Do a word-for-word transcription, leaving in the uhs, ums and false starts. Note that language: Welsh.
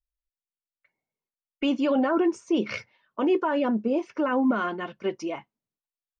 Bydd Ionawr yn sych oni bai am beth glaw mân ar brydiau.